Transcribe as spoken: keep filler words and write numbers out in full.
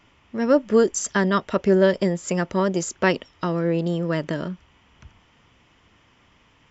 rubber boots are not popular in Singapore despite our rainy weather